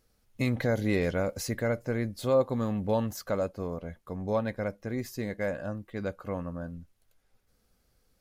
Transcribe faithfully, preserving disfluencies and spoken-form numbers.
In carriera si caratterizzò come un buon scalatore, con buone caratteristiche anche da cronoman.